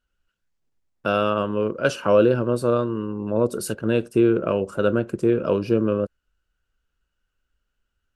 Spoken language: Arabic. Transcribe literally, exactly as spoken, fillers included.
آه ما بيبقاش حواليها مثلا مناطق سكنية كتير أو خدمات كتير أو جيم مثلا.